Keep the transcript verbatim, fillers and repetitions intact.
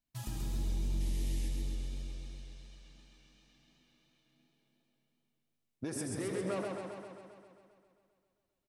This is David Meltzer.